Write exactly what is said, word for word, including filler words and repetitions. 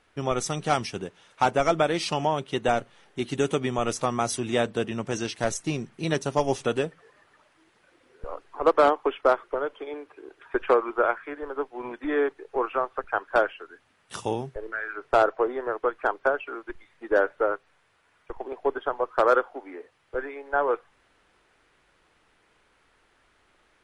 بیمارستان کم شده. حداقل برای شما که در یکی دو تا بیمارستان مسئولیت دارین و پزشک هستین این اتفاق افتاده؟ حالا به خوشبختانه تو این سه چهار روز اخیر مثلا ورودی اورژانس ها کمتر شده. خب یعنی مریض سرپایی مقدار کمتر شده، حدود بیست درصد، که خب این خودش هم باز خبر خوبیه. ولی این نباید